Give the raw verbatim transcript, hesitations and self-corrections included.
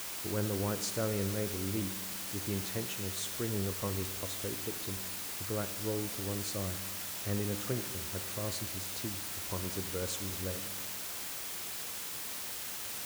But when the white stallion made a leap with the intention of springing upon his prostrate victim, the black rolled to one side, and in a twinkling had fastened his teeth upon his adversary's leg.